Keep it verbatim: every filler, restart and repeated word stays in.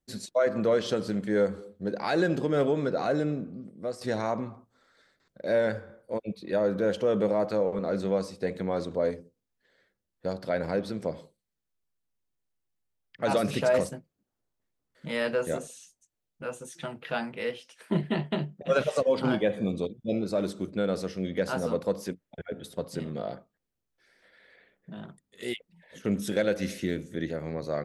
Zu zweit in Deutschland sind wir mit allem drumherum, mit allem, was wir haben. Äh, und ja, der Steuerberater und all sowas, ich denke mal so bei ja, dreieinhalb sind wir. Also Ach an du Fixkosten. Scheiße. Ja, das Ja. ist, das ist schon krank, echt. Aber das hast du aber auch schon Ah, gegessen und so. Dann ist alles gut, ne? Das hast du schon gegessen, aber Also, trotzdem, dreieinhalb ist ja, trotzdem äh, ja. eh, schon relativ viel, würde ich einfach mal sagen.